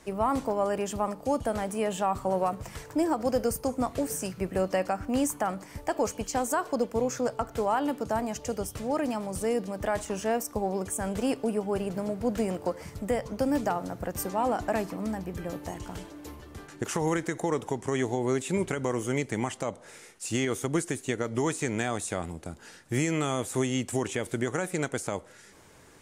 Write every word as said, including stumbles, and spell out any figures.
Іванко, Валерій Жванко та Надія Жахалова. Книга буде доступна у всіх бібліотеках міста. Також під час заходу порушили актуальне питання щодо створення музею Дмитра Чижевського в Олександрії у його рідному будинку, де донедавна працювала районна бібліотека. Якщо говорити коротко про його величину, треба розуміти масштаб цієї особистості, яка досі не осягнута. Він в своїй творчій автобіографії написав: